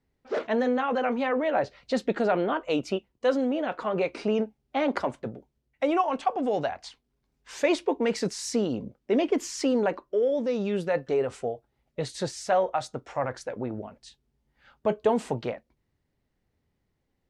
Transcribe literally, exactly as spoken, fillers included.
And then now that I'm here, I realize just because I'm not eighty doesn't mean I can't get clean and comfortable. And you know, on top of all that, Facebook makes it seem, they make it seem like all they use that data for is to sell us the products that we want. But don't forget,